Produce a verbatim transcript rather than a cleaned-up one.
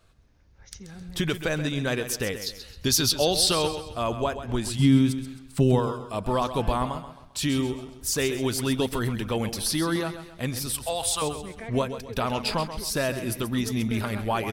to defend the United States. This is also uh, what was used for uh, Barack Obama to say it was legal for him to go into Syria, and this is also what Donald Trump said is the reasoning behind why